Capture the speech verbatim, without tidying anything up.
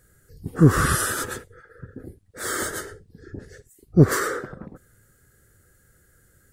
Oof. Oof.